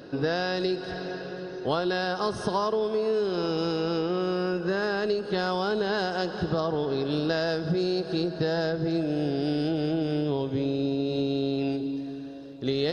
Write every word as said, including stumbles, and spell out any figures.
ذلك ولا أصغر من ذلك ولا أكبر إلا في كتاب مبين.